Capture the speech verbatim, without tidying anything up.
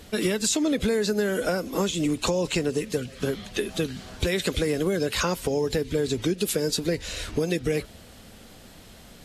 Yeah, there's so many players in there, um, Oisín, you would call kind of, they, they're, they're, they're, players can play anywhere. They're half forward type players, they're good defensively when they break.